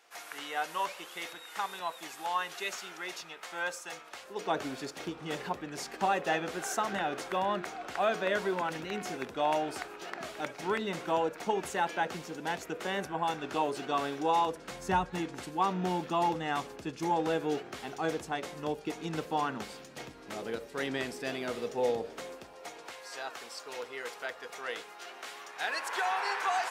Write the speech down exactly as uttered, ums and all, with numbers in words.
The uh, Northcote keeper coming off his line, Jesse reaching it first, and it looked like he was just kicking it up in the sky, David, but somehow it's gone over everyone and into the goals. A brilliant goal. It's pulled South back into the match. The fans behind the goals are going wild. South needs one more goal now to draw level and overtake Northcote in the finals. Well, they've got three men standing over the ball. South can score here. It's back to three. And it's gone in by